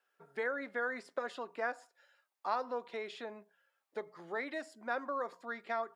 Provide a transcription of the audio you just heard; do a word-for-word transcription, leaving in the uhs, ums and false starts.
Very, very special guest on location, the greatest member of Three Count,